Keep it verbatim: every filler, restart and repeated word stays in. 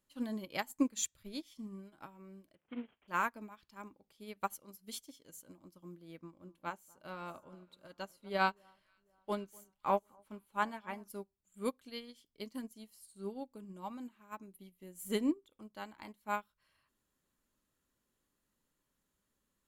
schon in den ersten Gesprächen ähm, ziemlich klar gemacht haben, okay, was uns wichtig ist in unserem Leben und was äh, und äh, dass wir uns auch von vornherein so wirklich intensiv so genommen haben, wie wir sind und dann einfach